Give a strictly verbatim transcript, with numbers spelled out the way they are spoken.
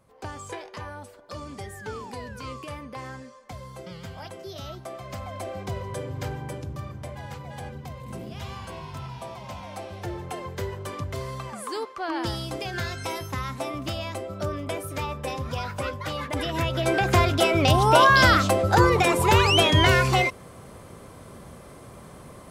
Passe auf und es wird gut gehen dann. Okay. Yeah. Super! Mit dem Auto fahren wir und das Wetter gefällt mir. Die Regeln befolgen möchte ich und das Wetter machen.